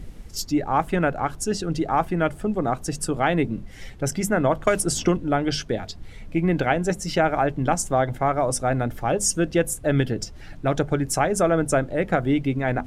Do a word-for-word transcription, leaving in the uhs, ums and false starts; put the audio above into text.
die A vierhundertachtzig und die A vierhundertfünfundachtzig zu reinigen. Das Gießener Nordkreuz ist stundenlang gesperrt. Gegen den dreiundsechzig Jahre alten Lastwagenfahrer aus Rheinland-Pfalz wird jetzt ermittelt. Laut der Polizei soll er mit seinem L K W gegen eine